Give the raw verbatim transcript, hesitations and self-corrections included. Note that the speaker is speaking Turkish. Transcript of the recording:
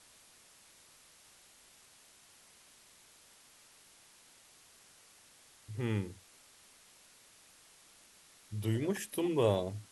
Hmm. Duymuştum da.